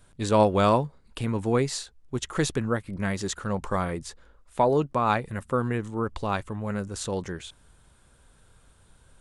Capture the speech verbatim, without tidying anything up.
"Is all well?" came a voice, which Crispin recognized as Colonel Pride's, followed by an affirmative reply from one of the soldiers.